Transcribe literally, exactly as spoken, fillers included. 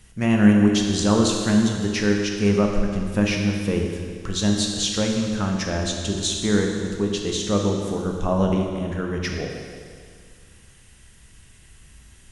manner in which the zealous friends of the Church gave up her confession of faith presents a striking contrast to the spirit with which they struggled for her polity and her ritual.